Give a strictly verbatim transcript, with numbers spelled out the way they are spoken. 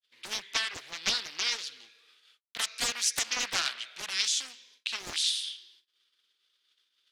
do Império Romano mesmo para ter estabilidade. Por isso que os